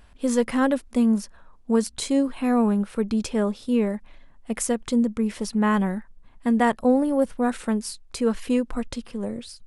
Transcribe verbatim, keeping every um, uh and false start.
His account of things was too harrowing for detail here, except in the briefest manner, and that only with reference to a few particulars.